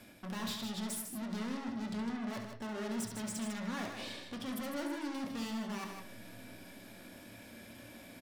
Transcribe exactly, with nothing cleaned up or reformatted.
gosh, you just, you're doing, you're doing what the Lord has placed in your heart. Because there wasn't anything that